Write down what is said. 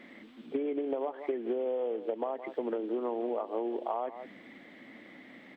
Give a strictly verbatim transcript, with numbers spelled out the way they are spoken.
دې نه وخت زه زما چې کوم رنځونه وو هغه آج